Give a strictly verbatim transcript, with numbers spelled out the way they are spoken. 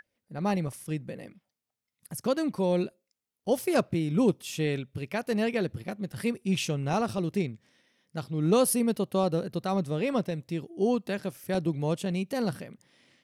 למה אני מפריד ביניהם? אז קודם כל, אופי הפעילות של פריקת אנרגיה לפריקת מתחים היא שונה לחלוטין. אנחנו לא עושים את, אותו, את אותם הדברים, אתם תראו תכף לפי הדוגמאות שאני אתן לכם.